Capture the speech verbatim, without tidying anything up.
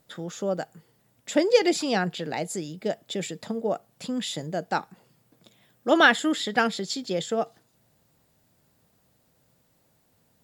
图说的。纯洁的信仰只来自一个，就是通过听神的道。罗马书十章十七节说，